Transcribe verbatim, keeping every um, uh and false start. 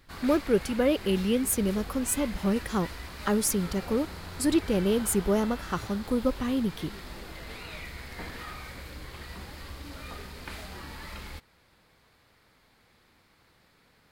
মই প্ৰতিবাৰে এলিয়েন চিনেমাখন চাই ভয় খাওঁ আৰু চিন্তা কৰোঁ যদি তেনে এক জীৱই আমাক শাসন কৰিব পাৰে নেকি।